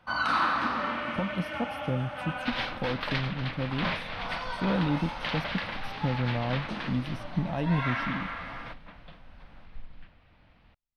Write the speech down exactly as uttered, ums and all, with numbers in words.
Kommt es trotzdem zu Zugkreuzungen unterwegs, so erledigt das Betriebspersonal dieses in Eigenregie.